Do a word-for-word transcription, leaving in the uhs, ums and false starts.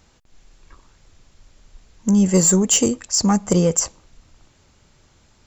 невезучий смотреть